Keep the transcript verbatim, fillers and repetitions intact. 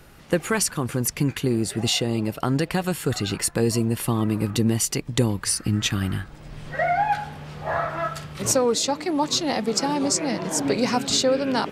The press conference concludes with a showing of undercover footage exposing the farming of domestic dogs in China. It's always shocking watching it every time, isn't it? It's, but you have to show them that.